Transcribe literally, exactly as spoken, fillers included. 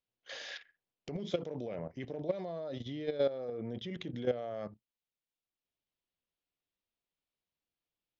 Тому це проблема. І проблема є не тільки для